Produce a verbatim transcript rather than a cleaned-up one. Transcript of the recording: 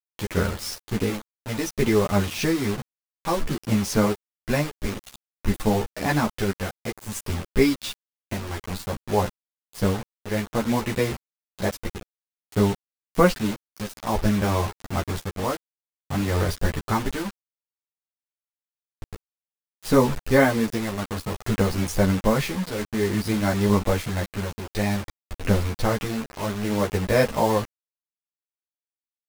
Tutorials. Today in this video I'll show you how to insert blank page before and after the existing page in Microsoft Word. So without further more delay, let's begin. So firstly, just open the Microsoft Word on your respective computer. So here I'm using a Microsoft two thousand seven version. So if you're using a newer version like two thousand ten, two thousand thirteen or newer than that, or